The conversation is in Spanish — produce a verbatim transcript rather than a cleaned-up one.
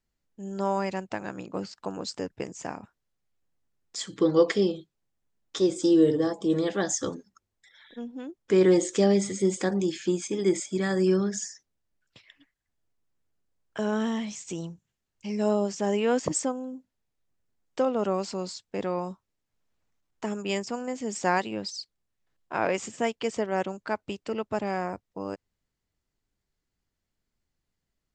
No eran tan amigos como usted pensaba. Supongo que, que sí, ¿verdad? Tiene razón. Ujú. Pero es que a veces es tan difícil decir adiós. Ay, sí. Los adioses son dolorosos, pero también son necesarios. A veces hay que cerrar un capítulo para poder